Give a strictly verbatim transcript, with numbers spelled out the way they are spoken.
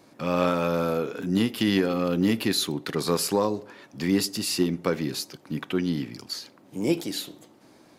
Некий, некий суд разослал двести семь повесток, никто не явился. Некий суд?